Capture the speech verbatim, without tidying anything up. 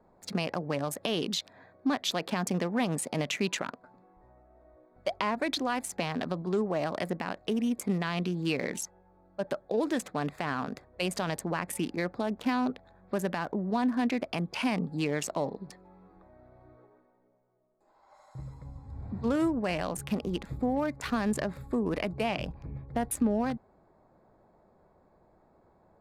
estimate a whale's age, much like counting the rings in a tree trunk. The average lifespan of a blue whale is about eighty to ninety years, but the oldest one found, based on its waxy earplug count, was about one hundred ten years old. Blue whales can eat four tons of food a day. That's more